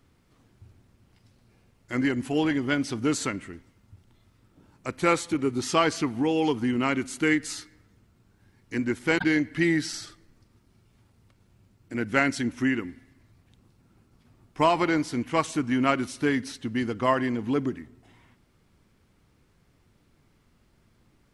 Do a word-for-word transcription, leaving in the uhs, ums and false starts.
and the unfolding events of this century attest to the decisive role of the United States in defending peace and advancing freedom. Providence entrusted the United States to be the guardian of liberty.